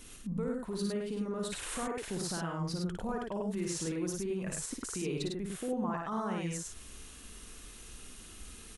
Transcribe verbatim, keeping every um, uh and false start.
Burke was making the most frightful sounds and quite obviously was being asphyxiated before my eyes.